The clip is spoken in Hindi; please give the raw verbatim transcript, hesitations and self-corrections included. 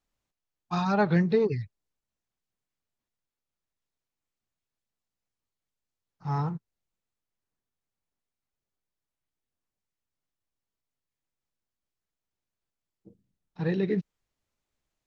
बारह घंटे? हाँ। अरे लेकिन